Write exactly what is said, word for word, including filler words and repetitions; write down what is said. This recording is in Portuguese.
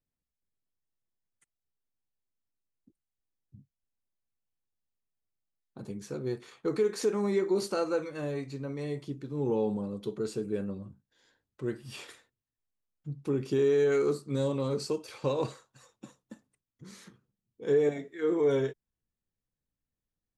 Ah, tem que saber. Eu creio que você não ia gostar da, eh, de, na minha equipe no LoL, mano. Eu tô percebendo, mano. Porque, porque eu, não, não, eu sou troll. É, eu, é,